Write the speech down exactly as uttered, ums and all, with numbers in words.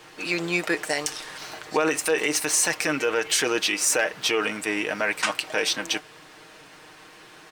Your new book then? Well, it's the, it's the second of a trilogy set during the American occupation of Japan.